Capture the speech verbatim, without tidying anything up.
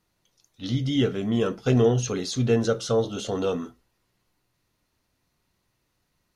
Lydie avait mis un prénom sur les soudaines absences de son homme.